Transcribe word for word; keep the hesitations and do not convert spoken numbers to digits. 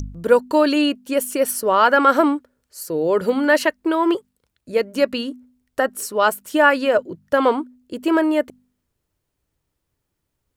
Broccoli इत्यस्य स्वादमहं सोढुं न शक्नोमि, यद्यपि तत् स्वास्थ्याय उत्तमम् इति मन्यते।